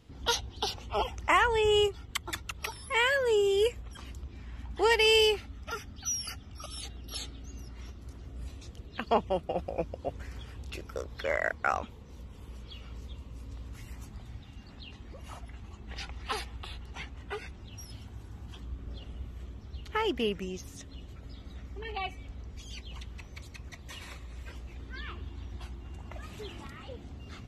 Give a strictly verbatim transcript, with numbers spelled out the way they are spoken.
Allie. Allie. Woody. Oh, you good girl. Hi, babies. Come on, guys.